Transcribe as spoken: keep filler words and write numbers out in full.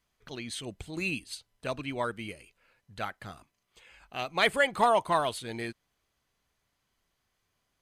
So please, W R V A dot com. Uh, my friend Carl Carlson is